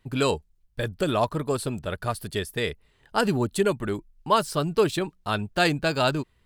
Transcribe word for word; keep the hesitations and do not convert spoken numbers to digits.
బ్యాంకులో పెద్ద లాకర్ కోసం దరఖాస్తు చేస్తే, అది వచ్చినప్పుడు మా సంతోషం అంతా ఇంతా కాదు.